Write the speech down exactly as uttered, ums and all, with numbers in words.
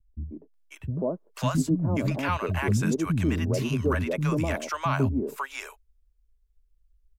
Plus, Plus you, can you can count on access to a committed team ready to go the extra mile for you.